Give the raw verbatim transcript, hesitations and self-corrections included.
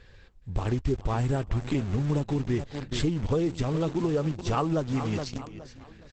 বাড়িতে পায়রা ঢুকে নোংরা করবে সেই ভয়ে জানলাগুলোয় আমি জাল লাগিয়ে নিয়েছি।